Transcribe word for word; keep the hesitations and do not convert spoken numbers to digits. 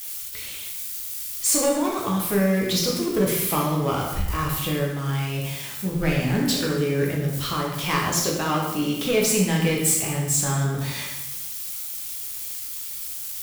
So I want to offer just a little bit of follow-up after my rant earlier in the podcast about the K F C nuggets and some